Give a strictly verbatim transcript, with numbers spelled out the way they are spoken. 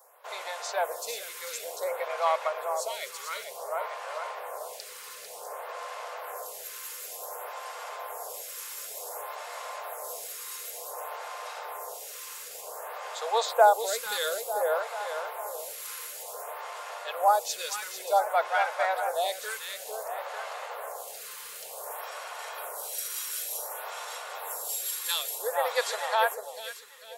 and seventeen because they're taking it off on all sides, right? Right? So we'll stop we'll right stop there, right there, right there, and watch this. Watch we talked about kind of fast and accurate. Now, we're going to get some confidence.